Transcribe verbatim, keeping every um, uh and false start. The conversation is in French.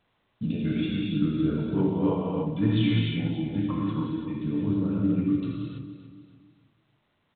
Il est le fils de l'auteur Aurore Dessucyon Descoteaux et de Rosemarie Descoteaux.